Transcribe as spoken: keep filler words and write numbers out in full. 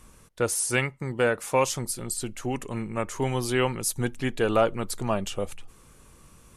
Das Senckenberg-Forschungsinstitut und Naturmuseum ist Mitglied der Leibniz-Gemeinschaft.